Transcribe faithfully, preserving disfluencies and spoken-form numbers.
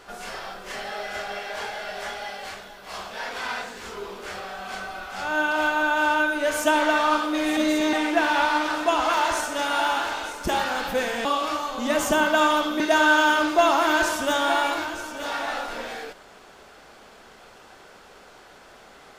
یه سلام میدم با حسرت طرف، یه سلام میدم با حسرت